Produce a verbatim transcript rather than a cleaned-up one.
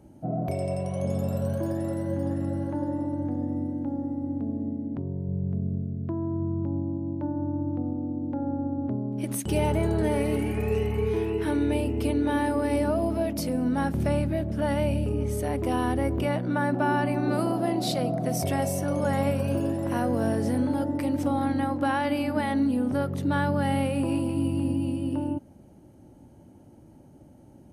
It's getting late, I'm making my way over to my favorite place. I gotta get my body moving, shake the stress away. I wasn't looking for nobody when you looked my way.